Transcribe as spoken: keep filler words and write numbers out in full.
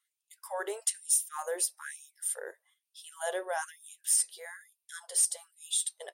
According to his father's biographer, he led a rather obscure, undistinguished, and